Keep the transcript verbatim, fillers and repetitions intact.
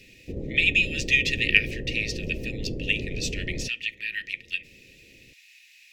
Maybe it was due to the aftertaste of the film's bleak and disturbing subject matter. People didn't